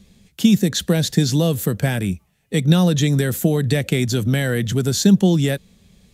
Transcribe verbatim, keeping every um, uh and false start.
Keith expressed his love for Patty, acknowledging their four decades of marriage with a simple yet